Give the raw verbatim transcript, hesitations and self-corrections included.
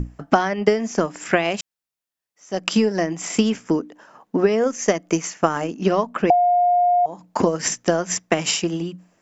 abundance of fresh, succulent seafood will satisfy your craving for coastal specialty